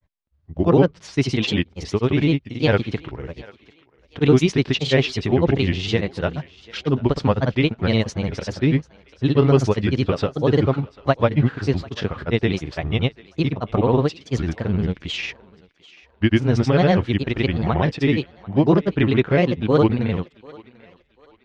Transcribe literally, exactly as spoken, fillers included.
Город с тысячелетней историей и архитектурой. Туристы чаще всего приезжают сюда, чтобы посмотреть местные красоты, либо насладиться отдыхом в одних из лучших отелей в стране и попробовать изысканную пищу. Бизнесменов и предпринимателей город привлекает льготными